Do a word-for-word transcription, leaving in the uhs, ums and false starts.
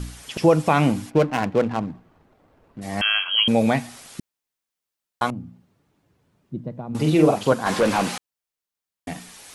ชวนฟังชวนอ่านชวนทำนะงงไหมฟังกิจกรรมที่ชื่อว่าชวนอ่านชวนทำ